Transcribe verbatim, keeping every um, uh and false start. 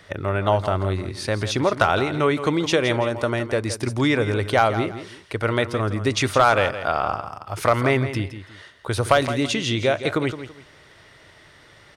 non è nota a noi semplici mortali, noi cominceremo lentamente a distribuire delle chiavi che permettono di decifrare a, a frammenti questo file di dieci giga e cominciare